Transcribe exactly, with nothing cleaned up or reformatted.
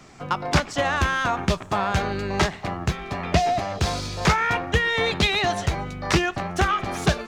I punch out for fun.